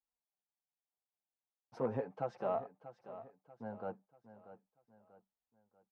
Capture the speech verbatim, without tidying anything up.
そうね、確か、なんか、なんか、なんか、なんか、